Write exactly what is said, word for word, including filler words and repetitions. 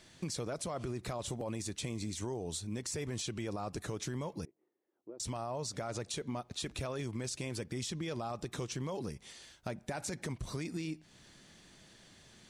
So that's why I believe college football needs to change these rules. Nick Saban should be allowed to coach remotely. Les Miles, guys like Chip, Chip Kelly who missed games, like they should be allowed to coach remotely. Like that's a completely